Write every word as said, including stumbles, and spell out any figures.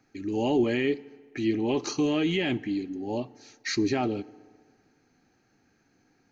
比螺为比螺科燕比螺属下的